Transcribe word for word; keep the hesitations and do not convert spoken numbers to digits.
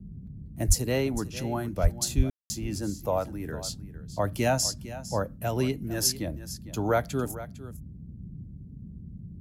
And today we're joined by two seasoned thought leaders. Our guests are Elliot Miskin, Director of